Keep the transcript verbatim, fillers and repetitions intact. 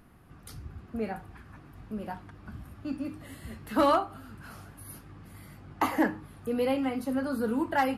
मेरा मेरा तो ये मेरा इन्वेंशन है, तो जरूर ट्राई